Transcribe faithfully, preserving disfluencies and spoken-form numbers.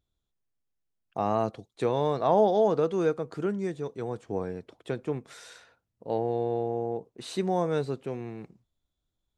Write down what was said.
아 독전. 아 어어 나도 약간 그런 류의 저 영화 좋아해. 독전 좀 어 심오하면서 좀